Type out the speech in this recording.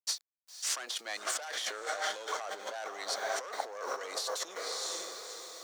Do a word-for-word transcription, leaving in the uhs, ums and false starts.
French manufacturer of low-carbon batteries, Verkor, raised two